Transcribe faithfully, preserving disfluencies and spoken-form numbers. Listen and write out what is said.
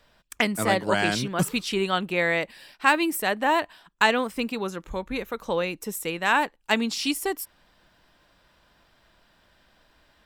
and, and said, like, okay, she must be cheating on Garrett. Having said that, I don't think it was appropriate for Khloe to say that. I mean, she said